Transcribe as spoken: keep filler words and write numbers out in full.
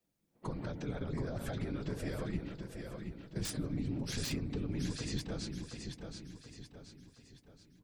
Contarte la realidad, alguien nos decía hoy, nos decía hoy, es lo mismo, se siente lo mismo que si estás, si estás, si estás, si estás.